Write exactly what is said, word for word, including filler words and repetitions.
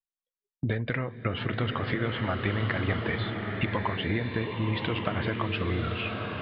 Dentro, los frutos cocidos se mantienen calientes, y por consiguiente listos para ser consumidos.